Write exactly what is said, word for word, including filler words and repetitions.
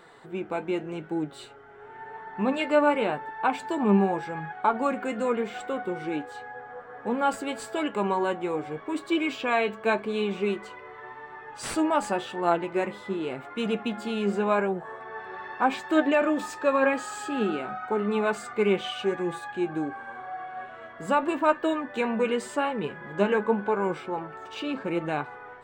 победный путь. Мне говорят, а что мы можем, о горькой доле что тужить? У нас ведь столько молодежи, пусть и решает, как ей жить. С ума сошла олигархия в перипетии заварух. А что для русского Россия, коль не воскресший русский дух? Забыв о том, кем были сами в далеком прошлом, в чьих рядах,